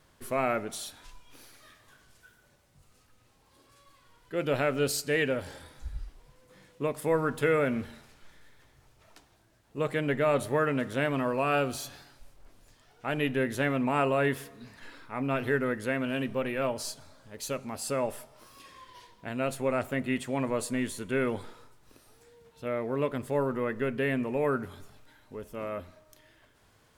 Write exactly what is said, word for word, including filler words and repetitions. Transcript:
Five, it's good to have this day to look forward to and look into God's Word and examine our lives. I need to examine my life. I'm not here to examine anybody else except myself. And that's what I think each one of us needs to do. So we're looking forward to a good day in the Lord with uh,